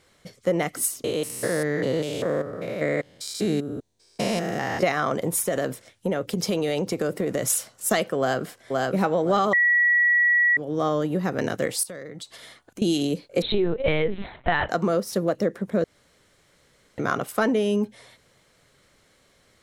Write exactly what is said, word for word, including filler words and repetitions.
the next to down instead of, you know, continuing to go through this cycle of love. You have a lull, lull, you have another surge. The issue is that most of what they're proposing, the amount of funding,